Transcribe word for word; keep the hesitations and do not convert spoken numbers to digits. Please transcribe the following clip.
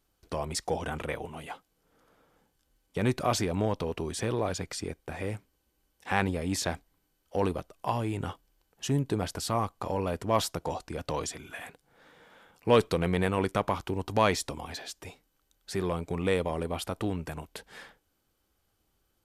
kohtaamiskohdan reunoja. Ja nyt asia muotoutui sellaiseksi, että he, hän ja isä, olivat aina syntymästä saakka olleet vastakohtia toisilleen. Loittoneminen oli tapahtunut vaistomaisesti, silloin kun Leeva oli vasta tuntenut